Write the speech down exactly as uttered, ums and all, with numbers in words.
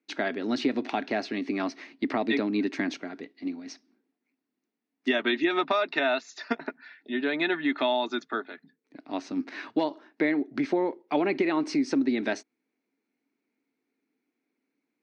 transcribe it. Unless you have a podcast or anything else, you probably don't need to transcribe it anyways. Yeah, but if you have a podcast and you're doing interview calls, it's perfect. Awesome. Well, Baron, before I want to get on to some of the investments.